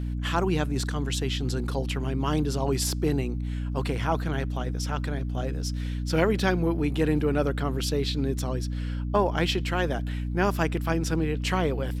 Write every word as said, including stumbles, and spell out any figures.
how do we have these conversations in culture? My mind is always spinning. Okay, how can I apply this? How can I apply this? So every time we get into another conversation, it's always, oh, I should try that. Now if I could find somebody to try it with,